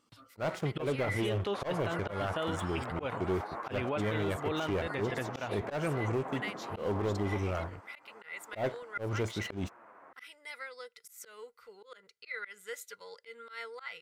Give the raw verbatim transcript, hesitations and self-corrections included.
Na czym polega wyjątkowość relacji z ludźmi, których traktujemy jako przyjaciół? Każe mu wrócić do ogrodu z różami. Tak? Dobrze słyszeliście. I never looked so cool and irresistible in my life.